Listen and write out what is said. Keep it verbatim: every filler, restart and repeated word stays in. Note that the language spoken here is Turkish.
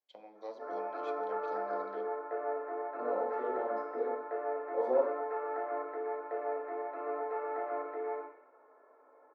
Yapmamız lazım ya, ondan şimdiden planlayalım diyorum. Ha, okey, mantıklı. O zaman